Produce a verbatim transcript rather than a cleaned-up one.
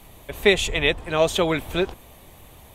fish in it, and also will flip